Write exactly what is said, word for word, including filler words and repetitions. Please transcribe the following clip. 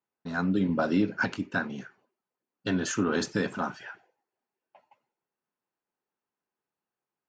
Planeando invadir Aquitania, en el suroeste de Francia.